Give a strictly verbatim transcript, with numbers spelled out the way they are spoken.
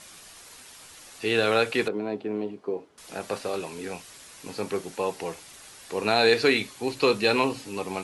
Sí, la verdad que también aquí en México ha pasado lo mismo. No se han preocupado por, por nada de eso y justo ya nos normalizamos